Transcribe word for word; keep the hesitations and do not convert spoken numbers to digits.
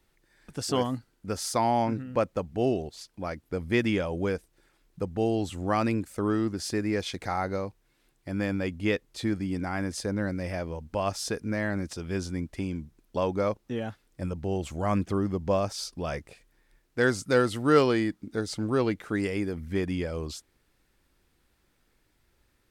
the song, the song, mm-hmm. but the Bulls, like the video with the Bulls running through the city of Chicago. And then they get to the United Center and they have a bus sitting there and it's a visiting team logo. Yeah. And the Bulls run through the bus. Like there's, there's really, there's some really creative videos